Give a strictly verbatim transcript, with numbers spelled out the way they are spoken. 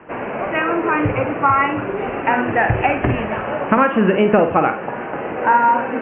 seven point eight five and eighteen. How much is the Intel product? Uh,